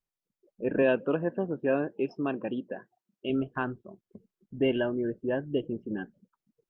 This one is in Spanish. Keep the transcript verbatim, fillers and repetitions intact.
El redactor jefe asociado es Margarita M. Hanson, de la Universidad de Cincinnati.